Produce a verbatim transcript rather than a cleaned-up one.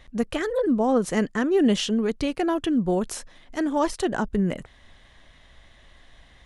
The cannon balls and ammunition were taken out in boats and hoisted up in nets.